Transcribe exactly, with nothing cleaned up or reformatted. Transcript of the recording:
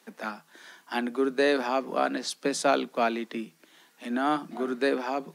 And Gurudev have one special quality. You know, Gurudev have